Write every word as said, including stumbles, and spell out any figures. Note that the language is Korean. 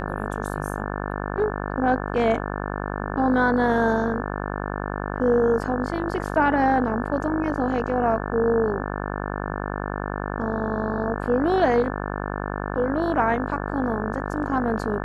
그걸 해줄 수 있어? 응, 그럴게. 그러면은 그 점심 식사를 남포동에서 해결하고 어 블루 레일 블루 라인 파크는 언제쯤 가면 좋을까?